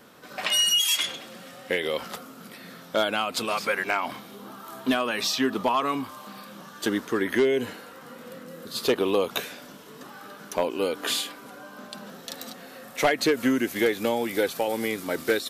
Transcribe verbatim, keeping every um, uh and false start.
There you go. Uh, now it's a lot better now. Now that I seared the bottom to be pretty good, let's take a look how it looks. Tri-tip, dude, if you guys know, you guys follow me, my best